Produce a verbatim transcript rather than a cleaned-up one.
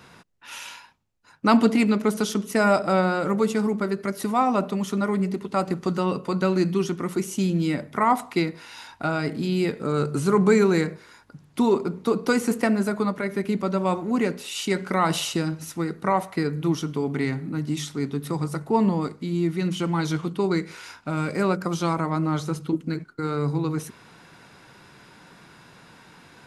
Нам потрібно просто, щоб ця е, робоча група відпрацювала, тому що народні депутати подали, подали дуже професійні правки е, і е, зробили ту, ту, той системний законопроект, який подавав уряд, ще краще. Свої правки дуже добрі надійшли до цього закону, і він вже майже готовий. Е, Елла Кавжарова, наш заступник е, голови